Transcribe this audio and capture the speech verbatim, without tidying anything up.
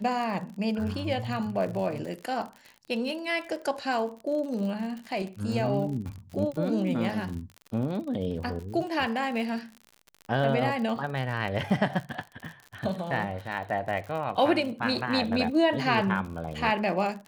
บ้าน เมนูอ๋ที่จะทำบอ ่อย ๆ เลย ก็อย่างง่าย ๆ ก็กะเพรากุ้งนะคะ ไข่อืเจียวม อื้อฮกุ้ืง อย่างเงี้ยค่ะ อ อืม นี่ โออ้า โกุ้งทานฮ ได้ไหมคะ? เออ ทานไม่ได้เนาะ ไม่ ไม่ได้เลย อ๋อ ใช่ ๆ แต่ แต่ก็อ๋อ พอดีฟัง ฟังมี ได้ มี มีเพื่อนแต่แบบวิธทีา่น ทำ อะไรอย่างทเงี้าย นแบบว่า